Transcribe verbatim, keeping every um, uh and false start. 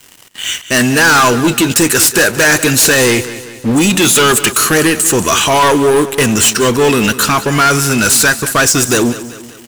And now we can take a step back and say, we deserve the credit for the hard work and the struggle and the compromises and the sacrifices that